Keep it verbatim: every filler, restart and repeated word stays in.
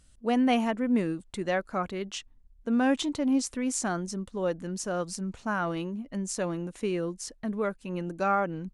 When they had removed to their cottage, the merchant and his three sons employed themselves in ploughing and sowing the fields and working in the garden,